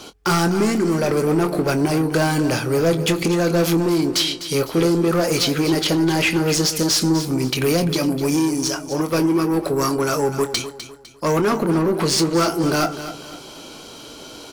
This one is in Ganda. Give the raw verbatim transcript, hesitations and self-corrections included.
Amen olulala lunaku bannayuganda lwe bajjukirira gavumenti ekulemberwa ekibiina kya National Resistance Movement lwe yajja mu buyinza oluvannyuma lw'okuwangula Obote. Olunaku luno lukuzibwa nga